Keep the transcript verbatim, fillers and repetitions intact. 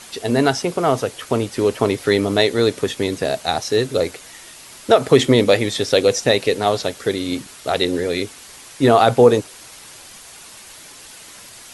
And then I think when I was like twenty-two or twenty-three, my mate really pushed me into acid. Like, not pushed me in, but he was just like, let's take it. And I was like pretty, I didn't really, you know, I bought in